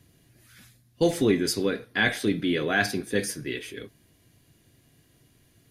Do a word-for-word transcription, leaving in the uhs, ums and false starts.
Hopefully this will actually be a lasting fix to the issue.